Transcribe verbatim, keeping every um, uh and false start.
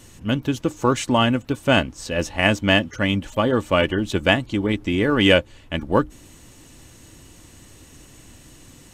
Department is the first line of defense as hazmat-trained firefighters evacuate the area and work